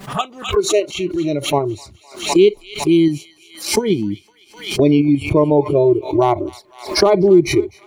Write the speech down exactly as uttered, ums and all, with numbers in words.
one hundred percent cheaper than a pharmacy. It is free when you use promo code Roberts. Try Blue Chew.